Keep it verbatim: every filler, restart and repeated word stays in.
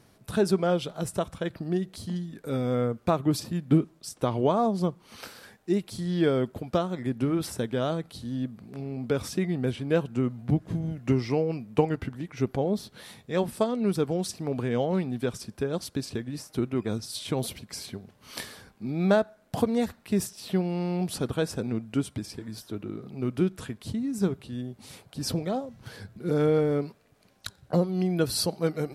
très hommage à Star Trek, mais qui euh, parle aussi de Star Wars et qui euh, compare les deux sagas qui ont bercé l'imaginaire de beaucoup de gens dans le public, je pense. Et enfin, nous avons Simon Bréant, universitaire, spécialiste de la science-fiction. Ma première question s'adresse à nos deux spécialistes, de, nos deux Trekkies qui, qui sont là. Euh, en mille neuf cents, euh,